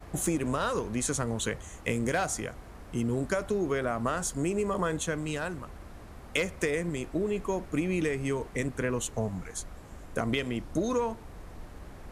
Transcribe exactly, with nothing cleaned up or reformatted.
firmado, dice San José, en gracia, y nunca tuve la más mínima mancha en mi alma. Este es mi único privilegio entre los hombres. También mi puro